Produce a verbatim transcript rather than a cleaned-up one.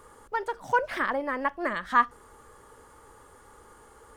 มันจะค้นหาอะไรนานนักหนาคะ